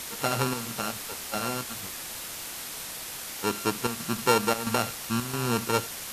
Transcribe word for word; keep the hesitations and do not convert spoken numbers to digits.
Eu tô tendo que pegar um barquinho pra